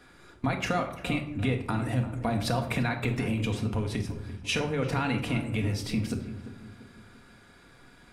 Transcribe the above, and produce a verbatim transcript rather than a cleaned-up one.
Mike Trout can't get on him by himself, cannot get the Angels in the postseason. Shohei Ohtani can't get his teams to